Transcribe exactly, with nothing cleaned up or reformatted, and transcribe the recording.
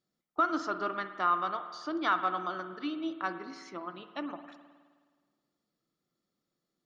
Quando s'addormentavano, sognavano malandrini, aggressioni e morte.